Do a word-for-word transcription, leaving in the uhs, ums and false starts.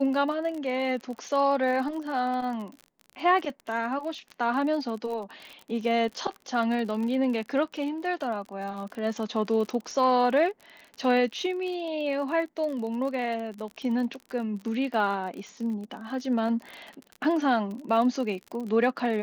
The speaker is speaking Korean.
공감하는 게 독서를 항상 해야겠다, 하고 싶다 하면서도 이게 첫 장을 넘기는 게 그렇게 힘들더라고요. 그래서 저도 독서를 저의 취미 활동 목록에 넣기는 조금 무리가 있습니다. 하지만 항상 마음속에 있고 노력하려고